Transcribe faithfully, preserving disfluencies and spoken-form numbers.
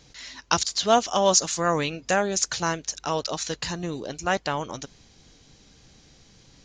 After twelve hours of rowing, Darius climbed out of the canoe and lied down on the